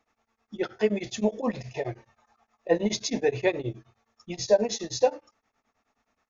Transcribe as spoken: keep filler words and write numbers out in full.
Yeqqim yettmuqul-d kan, allen-is d tiberkanin, yelsa iselsa.